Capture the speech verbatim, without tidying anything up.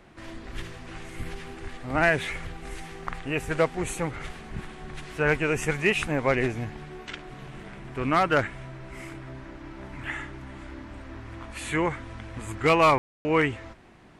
Знаешь, если, допустим, у тебя какие-то сердечные болезни, то надо все с головой